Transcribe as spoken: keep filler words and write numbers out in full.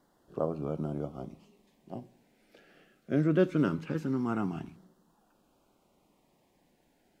Klaus Werner Iohannis. Da? În județul Neamț. Hai să numărăm anii.